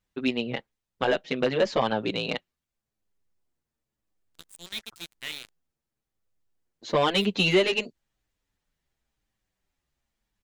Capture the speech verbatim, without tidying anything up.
भी नहीं है, मतलब सिंपल सी बात सोना भी नहीं है। सोने की चीज है ये। सोने की चीज है लेकिन